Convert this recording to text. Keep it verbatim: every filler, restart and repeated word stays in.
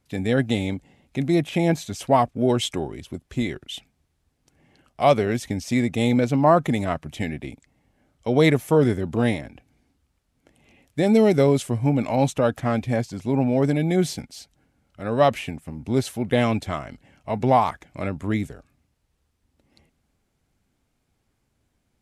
in their game can be a chance to swap war stories with peers. Others can see the game as a marketing opportunity, a way to further their brand. Then there are those for whom an all-star contest is little more than a nuisance, an eruption from blissful downtime, a block on a breather.